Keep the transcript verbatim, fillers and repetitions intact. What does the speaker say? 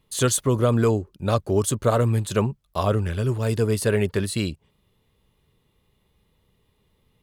masters ప్రోగ్రామ్లో నా course ప్రారంభించడం ఆరు నెలలు వాయిదా వేసారని తెలిసి